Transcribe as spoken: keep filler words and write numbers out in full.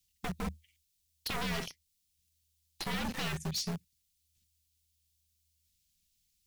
Tuval. Tuval tarzı bir şey.